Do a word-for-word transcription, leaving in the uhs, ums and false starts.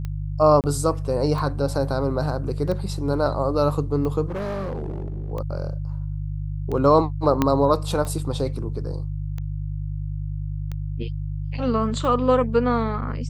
اه بالظبط، يعني اي حد مثلا اتعامل معاها قبل كده، بحيث ان انا اقدر اخد منه خبرة و... واللي هو ما ما مرضتش نفسي في مشاكل وكده يعني. يلا ان شاء الله ربنا